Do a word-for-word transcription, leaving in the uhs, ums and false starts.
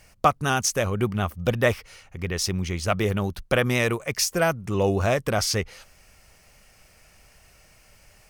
patnáctého dubna v Brdech, kde si můžeš zaběhnout premiéru extra dlouhé trasy.